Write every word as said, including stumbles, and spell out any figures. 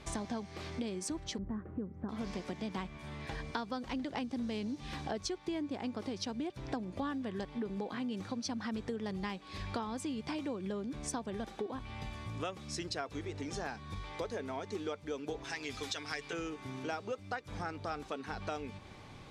giao thông để giúp chúng ta hiểu rõ hơn về vấn đề này. À, vâng, anh Đức Anh thân mến, à, trước tiên thì anh có thể cho biết tổng quan về luật đường bộ hai nghìn không trăm hai mươi tư lần này có gì thay đổi lớn so với luật cũ ạ? Vâng, xin chào quý vị thính giả. Có thể nói thì luật đường bộ hai nghìn không trăm hai mươi tư là bước tách hoàn toàn phần hạ tầng